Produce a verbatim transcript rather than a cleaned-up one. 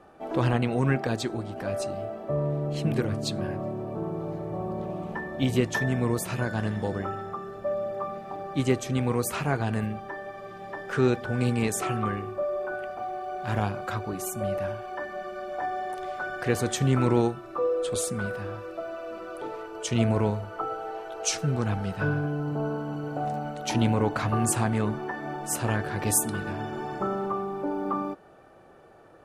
또 하나님 오늘까지 오기까지 힘들었지만 이제 주님으로 살아가는 법을, 이제 주님으로 살아가는 그 동행의 삶을 알아가고 있습니다. 그래서 주님으로 좋습니다. 주님으로 충분합니다. 주님으로 감사하며 살아가겠습니다.